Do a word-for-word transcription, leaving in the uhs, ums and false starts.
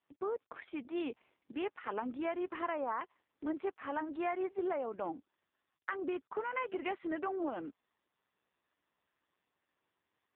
जोबोद खुसिदि बे फालांगियारि भाराया मोनसे फालांगियारि जिल्लायाव दं। आं बेखौनो नागिरगासिनो दंमोन।